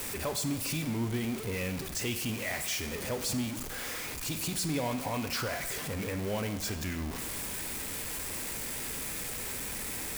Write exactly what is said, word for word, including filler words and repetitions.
It helps me keep moving and taking action. It helps me, keep, keeps me on, on the track and, and wanting to do